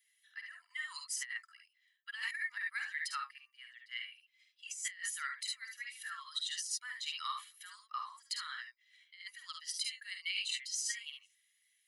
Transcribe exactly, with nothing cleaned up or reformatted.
I don't know exactly, but I heard my brother talking the other day. He says there are two or three fellows just sponging off Philip all the time, and Philip is too good-natured to say anything.